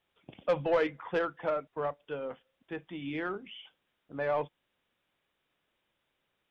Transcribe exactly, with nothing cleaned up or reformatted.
avoid clear cut for up to fifty years, and they also